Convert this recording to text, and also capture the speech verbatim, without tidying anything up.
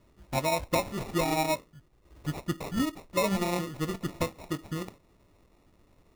Aber auch das ist ja diskutiert, daher, ich werde das gefasst jetzt nicht.